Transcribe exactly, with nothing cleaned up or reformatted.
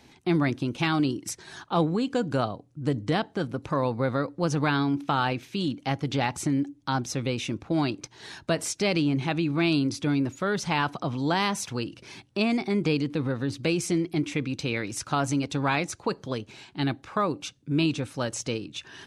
and Rankin counties. A week ago, the depth of the Pearl River was around five feet at the Jackson observation point. But steady and heavy rains during the first half of last week inundated the river's basin and tributaries, causing it to rise quickly and approach major flood stage.